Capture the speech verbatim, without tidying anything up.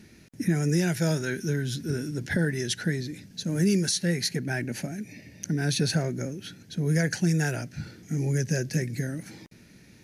You know, in the N F L, there, there's the, the parity is crazy. So any mistakes get magnified. I mean, that's just how it goes. So we got to clean that up, and we'll get that taken care of.